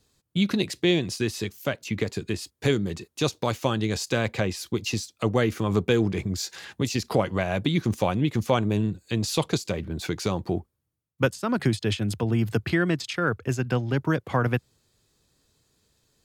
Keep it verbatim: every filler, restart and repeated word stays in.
You can experience this effect you get at this pyramid just by finding a staircase which is away from other buildings, which is quite rare, but you can find them. You can find them in, in soccer stadiums, for example. But some acousticians believe the pyramid's chirp is a deliberate part of it.